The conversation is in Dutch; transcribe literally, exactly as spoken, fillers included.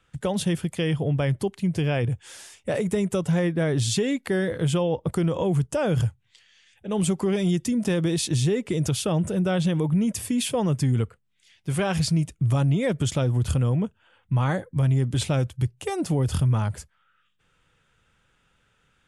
de kans heeft gekregen om bij een topteam te rijden. Ja, ik denk dat hij daar zeker zal kunnen overtuigen. En om zo'n coureur in je team te hebben is zeker interessant en daar zijn we ook niet vies van natuurlijk. De vraag is niet wanneer het besluit wordt genomen, maar wanneer het besluit bekend wordt gemaakt.